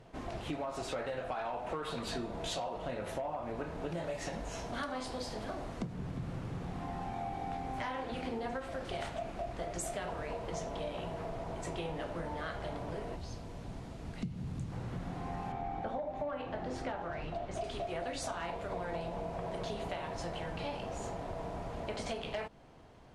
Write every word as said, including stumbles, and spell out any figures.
He wants us to identify all persons who saw the plane of fall. I mean, wouldn't, wouldn't that make sense? Well, how am I supposed to know? Adam, you can never forget that discovery is a game. It's a game that we're not going to lose. The whole point of discovery is to keep the other side from learning the key facts of your case. You have to take every